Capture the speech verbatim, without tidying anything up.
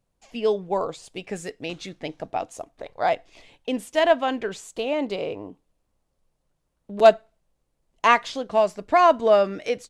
feel worse because it made you think about something, right? Instead of understanding what actually caused the problem, it's